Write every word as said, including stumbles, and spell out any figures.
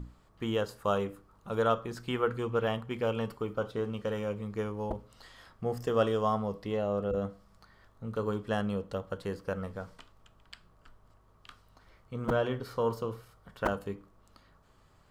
P S five. अगर आप इस कीवर्ड के ऊपर रैंक भी कर लें तो कोई परचेज नहीं करेगा, क्योंकि वो मुफ्त वाली आवाम होती है और उनका कोई प्लान नहीं होता परचेज़ करने का। Invalid source of traffic,